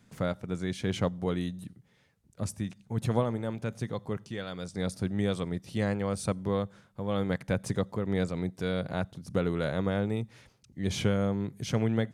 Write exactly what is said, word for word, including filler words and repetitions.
felfedezése, és abból így, azt így, hogyha valami nem tetszik, akkor kielemezni azt, hogy mi az, amit hiányolsz ebből, ha valami meg tetszik, akkor mi az, amit át tudsz belőle emelni. És, és amúgy meg